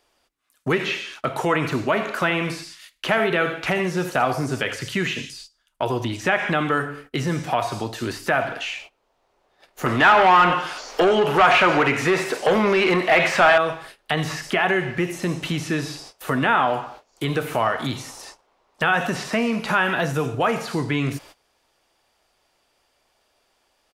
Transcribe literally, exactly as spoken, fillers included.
which, according to White claims, carried out tens of thousands of executions, although the exact number is impossible to establish. From now on, old Russia would exist only in exile and scattered bits and pieces, for now, in the Far East. Now, at the same time as the whites were being